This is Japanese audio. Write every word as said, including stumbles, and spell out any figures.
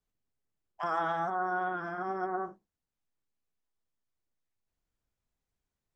ああ。